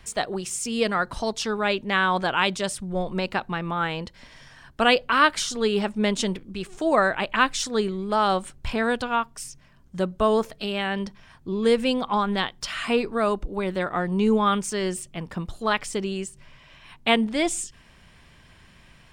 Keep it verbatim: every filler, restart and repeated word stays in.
that we see in our culture right now that I just won't make up my mind. But I actually have mentioned before, I actually love paradox, the both and, living on that tightrope where there are nuances and complexities. And this